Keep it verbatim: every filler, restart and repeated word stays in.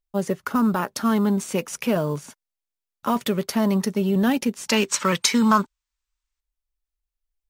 hours of combat time and six kills. After returning to the United States for a two-month